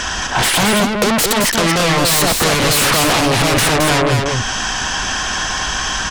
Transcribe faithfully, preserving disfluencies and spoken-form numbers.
A few instincts alone separate us from our hopeful moment.